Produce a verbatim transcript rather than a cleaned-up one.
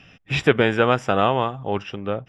Hiç de benzemez sana ama Orçun da.